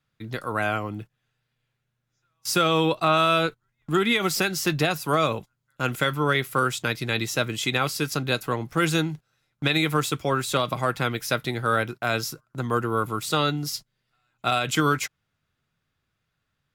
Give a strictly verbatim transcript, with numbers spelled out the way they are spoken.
around. So, uh, Rudia was sentenced to death row on February first, nineteen ninety-seven. She now sits on death row in prison. Many of her supporters still have a hard time accepting her as the murderer of her sons. Uh, juror